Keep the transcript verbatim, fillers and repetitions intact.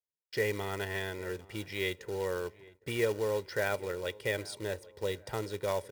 Jay Monahan or the P G A Tour, or be a world traveler like Cam Smith, played tons of golf